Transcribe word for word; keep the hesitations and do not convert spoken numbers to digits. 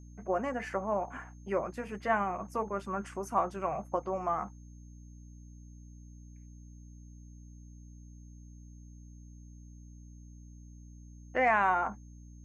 国内的时候有就是这样做过什么除草这种活动吗？对呀。